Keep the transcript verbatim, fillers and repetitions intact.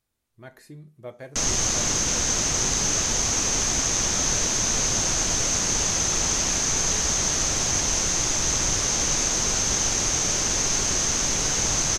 Màxim va perdre